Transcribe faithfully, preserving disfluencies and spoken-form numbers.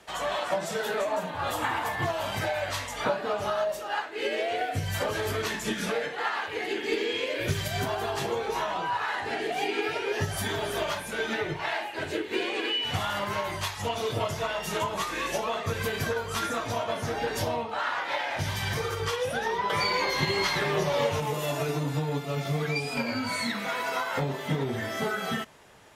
On va péter le dos si ça prend parce que t'es trop. C'est le